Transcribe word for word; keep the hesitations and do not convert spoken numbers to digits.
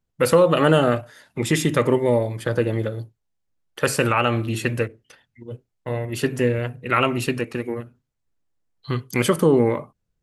بس هو بأمانة مشيشي تجربة مشاهدة جميلة أوي. تحس إن العالم بيشدك جوه. اه بيشد. العالم بيشدك كده جوه. مم. أنا شفته.